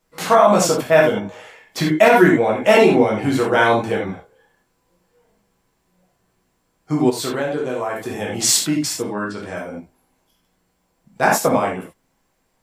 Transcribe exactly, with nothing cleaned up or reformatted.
promise of heaven to everyone, anyone who's around him, who will surrender their life to him. He speaks the words of heaven. That's the mind of